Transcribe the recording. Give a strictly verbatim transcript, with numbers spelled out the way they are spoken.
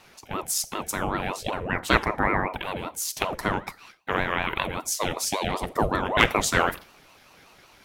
It's, it's always, you know, Mark Zuckerberg, and it's Tim Cook, and it's, you know, C E Os of Google and Microsoft.